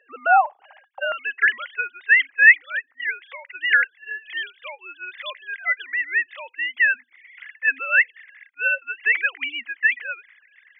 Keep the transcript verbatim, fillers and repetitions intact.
in the mouth. Um, it pretty much does the same thing, right? You know, salt of the earth, you know, salt is salty, it's not going to be made salty again. And the, like, the, the thing that we need to think of